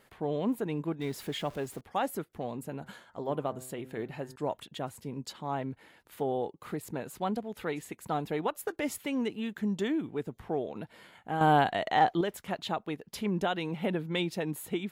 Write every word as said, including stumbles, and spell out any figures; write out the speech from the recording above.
prawns. And in good news for shoppers, the price of prawns and a lot of other seafood has dropped just in time for Christmas. one double three six nine three. What's the best thing that you can do with a prawn? Uh, uh, let's catch up with Tim Dudding, Head of Meat and Seafood